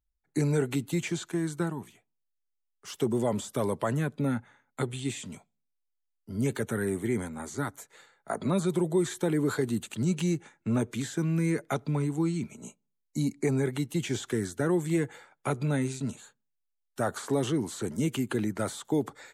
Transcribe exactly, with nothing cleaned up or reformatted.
Энергетическое здоровье. Чтобы вам стало понятно, объясню. Некоторое время назад одна за другой стали выходить книги, написанные от моего имени, и энергетическое здоровье – одна из них. Так сложился некий калейдоскоп